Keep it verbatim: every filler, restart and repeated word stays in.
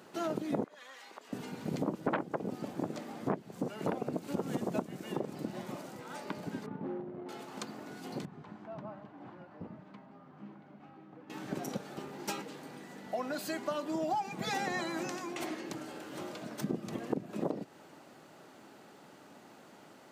On ne sait pas d'où on vient.